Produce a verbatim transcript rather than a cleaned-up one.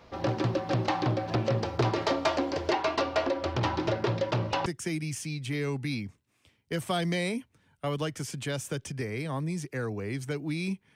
six eighty C J O B. If I may, I would like to suggest that today on these airwaves that we